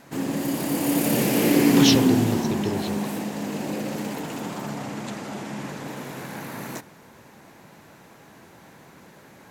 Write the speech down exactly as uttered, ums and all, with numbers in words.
Пошел ты нахуй, дружок.